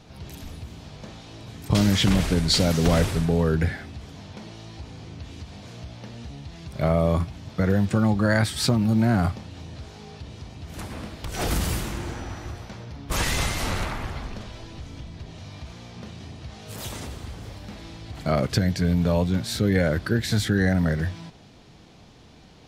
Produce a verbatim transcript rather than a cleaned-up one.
Punish them if they decide to wipe the board. Oh, better Infernal Grasp something now. Oh, Tainted Indulgence. So yeah, Grixis Reanimator.